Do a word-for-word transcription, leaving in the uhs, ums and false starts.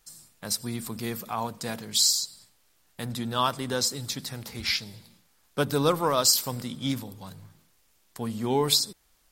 as we forgive our debtors. And do not lead us into temptation, but deliver us from the evil one. For yours